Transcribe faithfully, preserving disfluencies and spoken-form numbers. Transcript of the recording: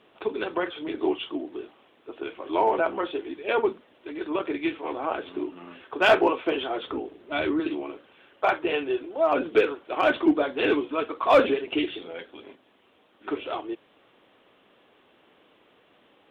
cooking that breakfast for me to go to school with. I said, Lord have mercy, if you ever get lucky to get from the high school, because I want to finish high school. I really want to. Back then, well, it's better. The high school back then, it was like a college education. Exactly. Because, I mean,